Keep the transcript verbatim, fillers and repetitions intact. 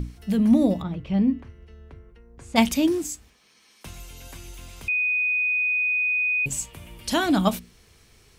the More icon, Settings, turn off